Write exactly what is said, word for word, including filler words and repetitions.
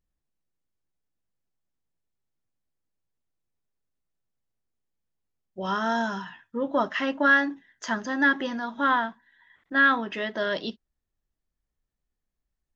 哇，如果开关藏在那边的话，那我觉得一